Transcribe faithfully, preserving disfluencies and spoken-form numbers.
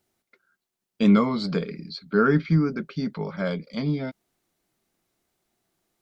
In those days, very few of the people had any idea